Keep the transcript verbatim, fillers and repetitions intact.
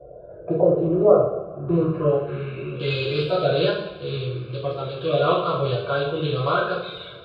que continúan dentro de esta tarea, eh, departamento de Arauca, Boyacá y Cundinamarca.